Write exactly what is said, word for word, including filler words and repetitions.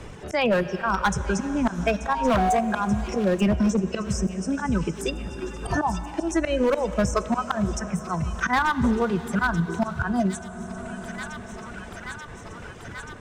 제 열기가 아직도 생생한데 사실 언젠간 그 열기를 다시 느껴볼 수 있는 순간이 오겠지? 그럼 편집의 힘으로 벌써 동화관에 도착했어. 다양한 동굴이 있지만 동화관은